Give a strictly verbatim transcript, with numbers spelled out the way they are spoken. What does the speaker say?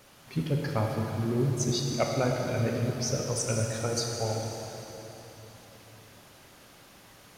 Peter-Grafik lohnt sich die Ableitung einer Ellipse aus einer Kreisform.